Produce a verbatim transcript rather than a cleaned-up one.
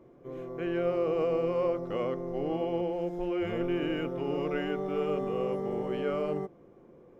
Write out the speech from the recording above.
Яка поплили тури да на буян,